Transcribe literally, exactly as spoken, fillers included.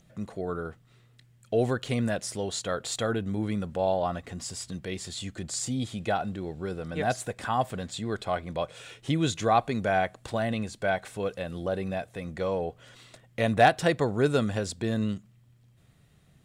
second quarter, overcame that slow start, started moving the ball on a consistent basis. You could see he got into a rhythm, and yes. that's the confidence you were talking about. He was dropping back, planting his back foot, and letting that thing go. And that type of rhythm has been